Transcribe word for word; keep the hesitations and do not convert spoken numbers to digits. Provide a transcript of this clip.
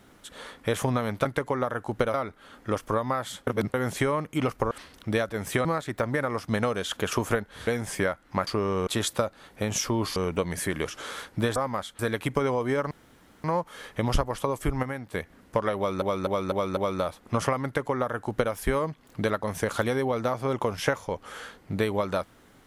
Es fundamental con la recuperación, los programas de prevención y los programas de atención y también a los menores que sufren violencia machista en sus domicilios. Desde Damas, del equipo de gobierno, hemos apostado firmemente por la igualdad, igualdad, igualdad, igualdad, no solamente con la recuperación de la Concejalía de Igualdad o del Consejo de Igualdad,